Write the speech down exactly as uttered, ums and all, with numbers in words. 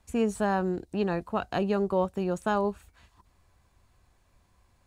She's, um, you know, quite a young author yourself.